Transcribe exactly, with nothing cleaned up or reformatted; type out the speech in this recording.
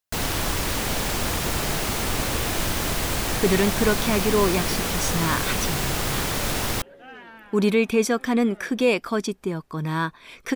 그들은 그렇게 하기로 약속했으나 하지 않았다. 우리를 대적하는 크게 거짓되었거나 크게